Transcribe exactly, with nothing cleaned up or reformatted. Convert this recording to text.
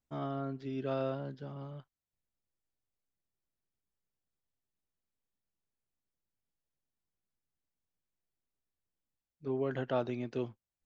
हाँ जीरा जा। दो वर्ड हटा देंगे तो